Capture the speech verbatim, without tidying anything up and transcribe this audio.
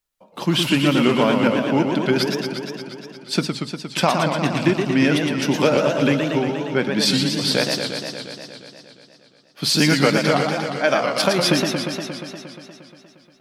Kryds fingrene og luk øjnene og håbe det bedste. Så, så, så, så tager man et lidt mere struktureret blik på, hvad det vil sige at satse. For sikkert gør det klart, at der er tre ting,